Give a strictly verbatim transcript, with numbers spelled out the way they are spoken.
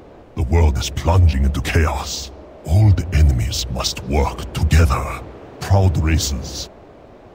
The world is plunging into chaos. All the enemies must work together. Proud races,